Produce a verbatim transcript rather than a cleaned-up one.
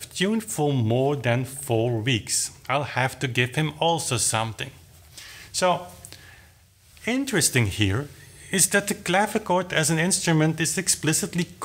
tuned for more than four weeks. I'll have to give him also something. So, interesting here is that the clavichord as an instrument is explicitly